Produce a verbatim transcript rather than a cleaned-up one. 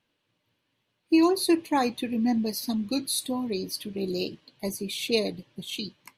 He also tried to remember some good stories to relate as he sheared the sheep.